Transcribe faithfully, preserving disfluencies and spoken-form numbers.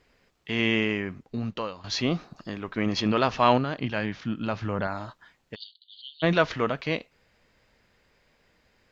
eh, un todo, ¿sí? Eh, lo que viene siendo la fauna y la, la flora. Y la flora que